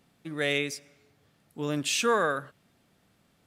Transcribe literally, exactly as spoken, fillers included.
raise will ensure